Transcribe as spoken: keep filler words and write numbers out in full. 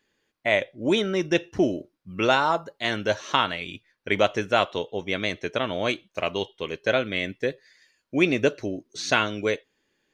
è Winnie the Pooh, Blood and Honey, ribattezzato ovviamente tra noi, tradotto letteralmente, Winnie the Pooh, sangue